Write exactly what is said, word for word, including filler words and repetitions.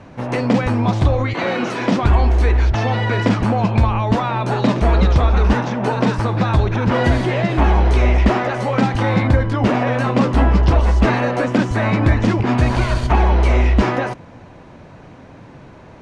And when my story ends, triumphant trumpets mark my arrival upon you. Try the rituals of survival. You know me getting funky, that's what I came to do. And I'ma do just that if it's the same as you. Then get funky. That's